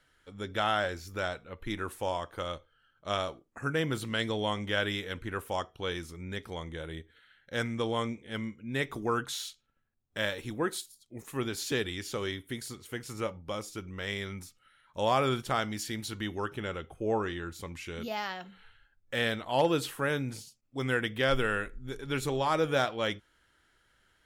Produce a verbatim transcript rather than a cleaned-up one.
the guys that uh, Peter Falk, uh, uh, her name is Mengele Longhetti, and Peter Falk plays Nick Longhetti. And the long and Nick works at, he works for the city, so he fixes fixes up busted mains. A lot of the time, he seems to be working at a quarry or some shit. Yeah. And all his friends, when they're together, th- there's a lot of that, like,